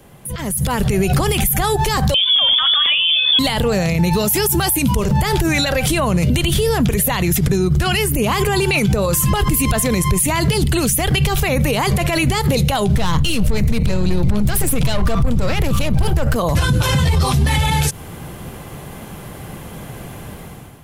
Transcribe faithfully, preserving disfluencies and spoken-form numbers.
Haz parte de Conex Cauca, la rueda de negocios más importante de la región, dirigido a empresarios y productores de agroalimentos. Participación especial del clúster de café de alta calidad del Cauca. Info en doble u doble u doble u punto c c cauca punto r g punto co.